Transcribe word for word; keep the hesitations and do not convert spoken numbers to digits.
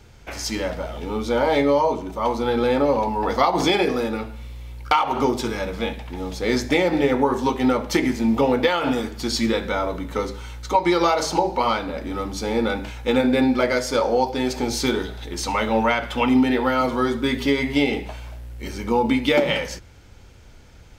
to see that battle. You know what I'm saying? I ain't gonna hold you. If I was in Atlanta, or if I was in Atlanta, I would go to that event. You know what I'm saying? It's damn near worth looking up tickets and going down there to see that battle, because it's gonna be a lot of smoke behind that. You know what I'm saying? And and then, then like I said, all things considered, is somebody gonna rap twenty minute rounds versus Big K again? Is it gonna be gas?